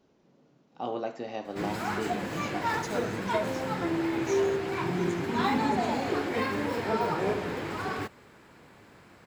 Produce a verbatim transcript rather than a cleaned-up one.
I would like to have a long stay in Singapore.